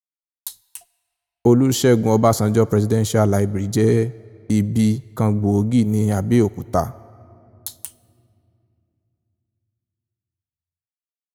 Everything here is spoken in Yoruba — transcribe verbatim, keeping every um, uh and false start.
Olúṣẹ́gun Ọbásanjọ́ Presidential Library jẹ́ ibi kan gbòógì ní Abẹ́òkúta.